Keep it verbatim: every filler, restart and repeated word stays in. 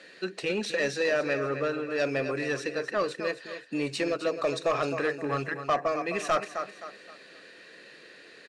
things ऐसे या memorable या मेमोरीज ऐसे करके उसमें नीचे मतलब कम से कम hundred two hundred papa mummy के साथ